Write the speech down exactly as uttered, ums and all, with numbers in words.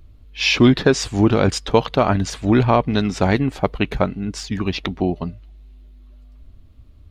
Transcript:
Schulthess wurde als Tochter eines wohlhabenden Seidenfabrikanten in Zürich geboren.